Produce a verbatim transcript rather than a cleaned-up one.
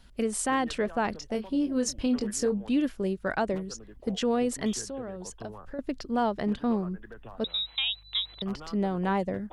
It is sad to reflect that he who has painted so beautifully for others the joys and sorrows of perfect love and home was to know neither.